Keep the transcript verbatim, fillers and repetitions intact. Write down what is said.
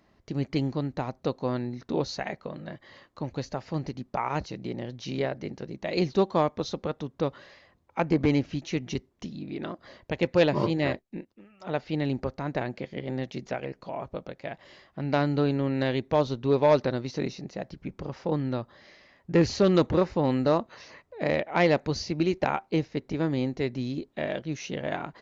ti mette in contatto con il tuo sé, con, con questa fonte di pace, di energia dentro di te, e il tuo corpo soprattutto ha dei benefici oggettivi, no? Perché poi alla Ok. fine, alla fine l'importante è anche rienergizzare il corpo, perché andando in un riposo due volte, hanno visto gli scienziati, più profondo del sonno profondo, eh, hai la possibilità effettivamente di eh, riuscire a